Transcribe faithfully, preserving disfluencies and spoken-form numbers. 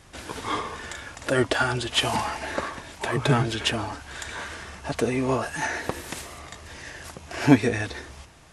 Third time's a charm. Third time's a charm. I tell you what, we had